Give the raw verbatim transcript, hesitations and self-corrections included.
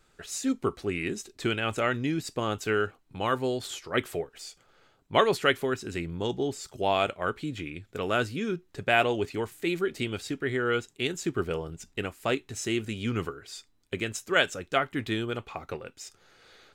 We're super pleased to announce our new sponsor, Marvel Strike Force. Marvel Strike Force is a mobile squad R P G that allows you to battle with your favorite team of superheroes and supervillains in a fight to save the universe against threats like Doctor Doom and Apocalypse.